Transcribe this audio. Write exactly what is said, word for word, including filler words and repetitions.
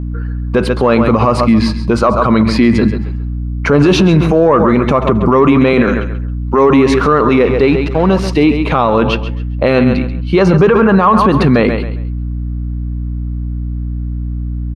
that's playing for the Huskies this upcoming season. Transitioning forward, we're going to talk to Brody Maynard. Brody is currently at Daytona State College, and he has a bit of an announcement to make.